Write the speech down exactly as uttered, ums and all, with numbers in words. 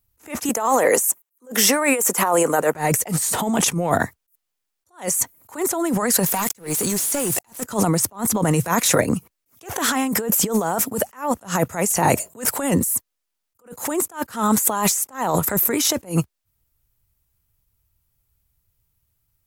fifty dollars, luxurious Italian leather bags, and so much more. Plus, Quince only works with factories that use safe, ethical, and responsible manufacturing. Get the high-end goods you'll love without the high price tag with Quince. Go to quince.com slash style for free shipping.